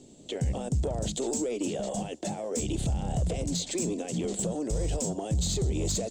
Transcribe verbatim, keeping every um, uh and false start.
On Barstool Radio on Power eighty-five and streaming on your phone or at home on Sirius